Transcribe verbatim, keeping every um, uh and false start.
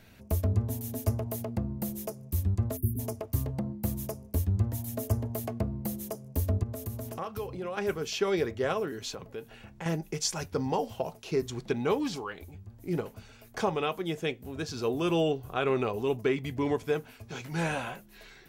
I'll go, you know, I have a showing at a gallery or something, and it's like the Mohawk kids with the nose ring, you know, coming up, and you think, well, this is a little, I don't know, a little baby boomer for them. You're like, man,